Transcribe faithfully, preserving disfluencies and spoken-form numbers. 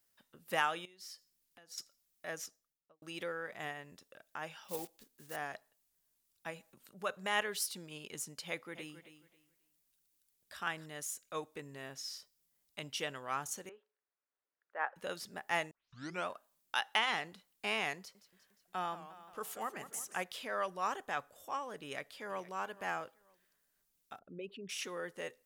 values as as a leader, and I hope that I what matters to me is integrity, integrity, kindness, openness, and generosity. That those and you know and and um, performance. I care a lot about quality. I care a lot about uh, making sure that